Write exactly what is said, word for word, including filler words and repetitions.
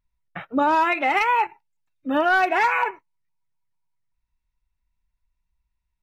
Mười điểm. Mười điểm.